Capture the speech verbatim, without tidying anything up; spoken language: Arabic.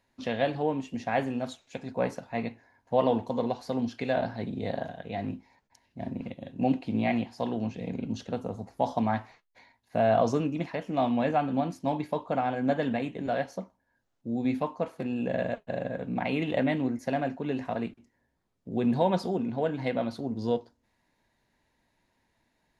شغال هو مش مش عازل نفسه بشكل كويس او حاجه، فهو لو لا قدر الله حصل له مشكله هي يعني يعني ممكن يعني يحصل له مش... المشكله تتفاقم معاه. فاظن دي من الحاجات المميزه عند المهندس، ان هو بيفكر على المدى البعيد ايه اللي هيحصل، وبيفكر في ال- معايير الامان والسلامه لكل اللي حواليه، وان هو مسؤول، ان هو اللي هيبقى مسؤول بالظبط.